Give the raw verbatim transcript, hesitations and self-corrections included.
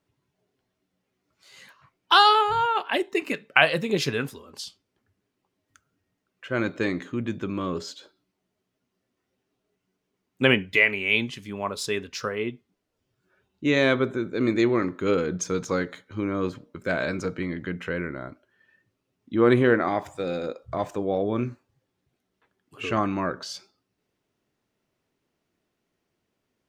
Uh, I think it. I, I think it should influence. I'm trying to think who did the most. I mean, Danny Ainge, if you want to say the trade. Yeah, but the, I mean, they weren't good, so it's like, who knows if that ends up being a good trade or not. You want to hear an off the off the wall one? Who? Sean Marks.